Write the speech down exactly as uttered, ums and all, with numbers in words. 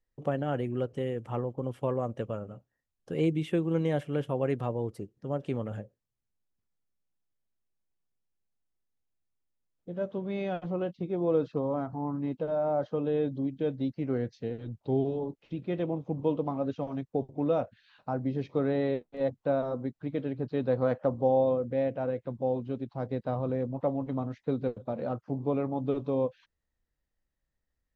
পায় না, আর এগুলাতে ভালো কোনো ফলও আনতে পারে না। তো এই বিষয়গুলো নিয়ে আসলে সবারই ভাবা উচিত। তোমার কি মনে হয়? এটা তুমি আসলে ঠিকই বলেছো। এখন এটা আসলে দুইটা দিকই রয়েছে। তো ক্রিকেট এবং ফুটবল তো বাংলাদেশে অনেক পপুলার। আর বিশেষ করে একটা ক্রিকেটের ক্ষেত্রে দেখো, একটা বল ব্যাট আর একটা বল যদি থাকে তাহলে মোটামুটি মানুষ খেলতে পারে। আর ফুটবলের মধ্যে তো